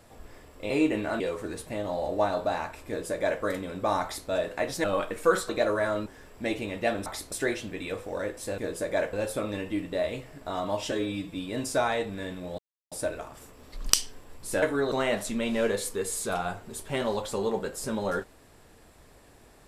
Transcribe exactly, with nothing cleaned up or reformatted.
I made an video for this panel a while back because I got it brand new in box, but I just know at first I got around making a demonstration video for it, so because I got it. But that's what I'm going to do today. Um, I'll show you the inside and then we'll set it off. So at every glance, you may notice this uh, this panel looks a little bit similar